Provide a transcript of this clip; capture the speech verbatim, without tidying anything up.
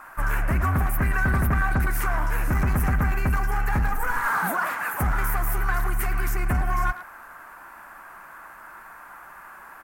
They gon' force me to lose my control. Niggas ain't ready, no one down the road. What? Fuck me so soon, man, we take this shit over.